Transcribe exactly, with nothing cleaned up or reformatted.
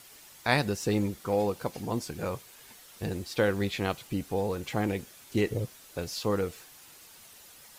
I had the same goal a couple months ago and started reaching out to people and trying to get yeah. a sort of